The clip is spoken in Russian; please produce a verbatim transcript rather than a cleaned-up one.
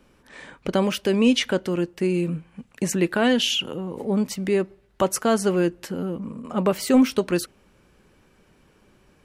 Потому что меч, который ты извлекаешь, он тебе подсказывает обо всем, что происходит.